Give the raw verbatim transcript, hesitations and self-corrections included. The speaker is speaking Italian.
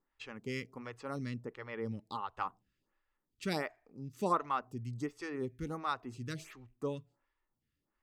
che convenzionalmente chiameremo A T A, cioè un format di gestione dei pneumatici d'asciutto